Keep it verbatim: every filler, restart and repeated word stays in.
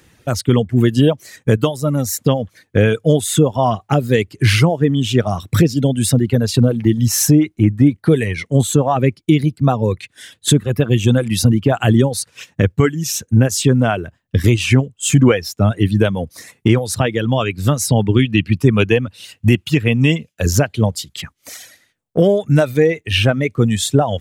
Parce que l'on pouvait dire, dans un instant, euh, on sera avec Jean-Rémy Girard, président du syndicat national des lycées et des collèges. On sera avec Éric Maroc, secrétaire régional du syndicat Alliance Police Nationale, région Sud-Ouest, hein, évidemment. Et on sera également avec Vincent Bru, député MoDem des Pyrénées-Atlantiques. On n'avait jamais connu cela en